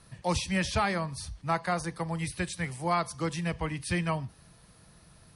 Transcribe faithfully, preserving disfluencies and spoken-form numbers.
ośmieszając nakazy komunistycznych władz, godzinę policyjną